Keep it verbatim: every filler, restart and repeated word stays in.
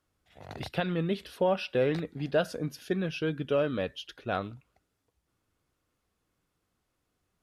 Ich kann mir nicht vorstellen, wie das ins Finnische gedolmetscht klang.